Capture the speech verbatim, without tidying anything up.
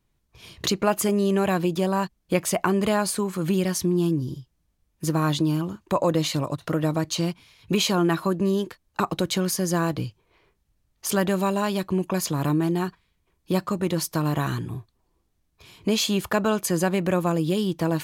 Při placení Nora viděla, jak se Andreasův výraz mění. Zvážněl, poodešel od prodavače, vyšel na chodník a otočil se zády. Sledovala, jak mu klesla ramena, jako by dostala ránu. Než jí v kabelce zavibroval její telefon,